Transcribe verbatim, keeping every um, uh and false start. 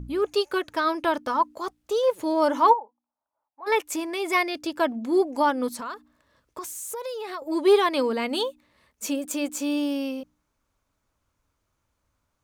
यो ticket counter त कति फोहोर हौ! मलाई चेन्नई जाने टिकट बुक गर्नु छ, कसरी यहाँ उभिरहने होला नि? छिः छिः छिः!